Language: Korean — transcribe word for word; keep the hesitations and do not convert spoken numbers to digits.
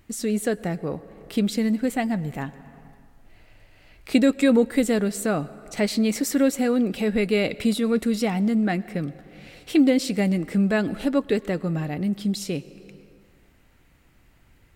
수 있었다고 김 씨는 회상합니다. 기독교 목회자로서 자신이 스스로 세운 계획에 비중을 두지 않는 만큼 힘든 시간은 금방 회복됐다고 말하는 김 씨.